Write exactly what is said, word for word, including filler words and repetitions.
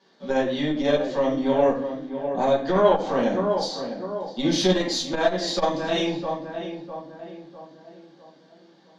that you get from your uh, girlfriends. You should expect something